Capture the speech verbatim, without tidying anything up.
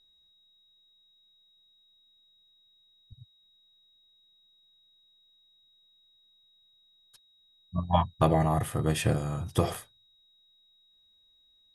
طبعا طبعا عارفه يا باشا، تحفه.